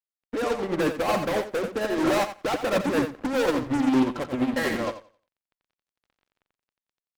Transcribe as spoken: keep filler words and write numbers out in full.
tell me that y'all don't think that. Y'all, y'all could have played two of these a couple weeks ago.